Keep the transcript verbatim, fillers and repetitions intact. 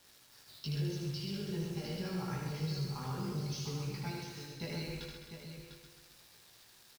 Die resultierenden Felder beeinflussen Bahn und Geschwindigkeit der Elektron.